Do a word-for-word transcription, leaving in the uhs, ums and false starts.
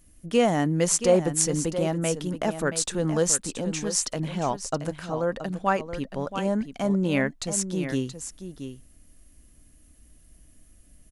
Again, Miss Davidson began making efforts to enlist the interest and help of the colored and white people in and near Tuskegee.